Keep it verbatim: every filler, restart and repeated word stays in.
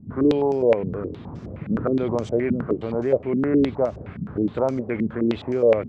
Club, tratando de conseguir una personalidad jurídica, un trámite que se inició